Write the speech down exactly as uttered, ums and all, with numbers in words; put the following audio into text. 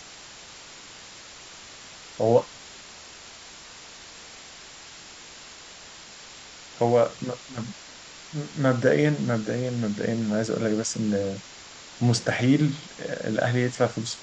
هو هو م- م- مبدئيا مبدئيا مبدئيا انا عايز اقول لك بس ان مستحيل الاهلي يدفع فلوس